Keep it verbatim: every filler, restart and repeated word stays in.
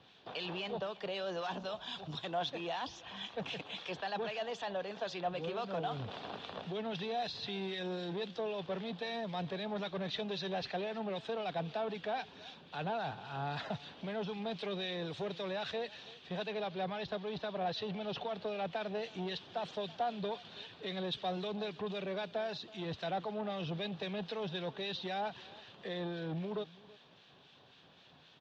El viento, creo, Eduardo, buenos días, que, que está en la playa de San Lorenzo, si no me bueno, equivoco, ¿no? Buenos días, si el viento lo permite, mantenemos la conexión desde la escalera número cero, la Cantábrica, a nada, a menos de un metro del fuerte oleaje. Fíjate que la pleamar está prevista para las seis menos cuarto de la tarde y está azotando en el espaldón del Club de Regatas y estará como unos veinte metros de lo que es ya el muro